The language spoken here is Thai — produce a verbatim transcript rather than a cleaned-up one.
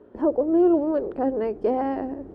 เราก็ไม่รู้เหมือนกันนะแก